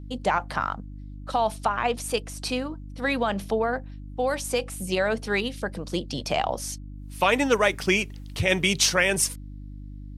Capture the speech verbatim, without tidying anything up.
dot com. Call five six two, three one four, four six zero three for complete details. Finding the right cleat can be trans.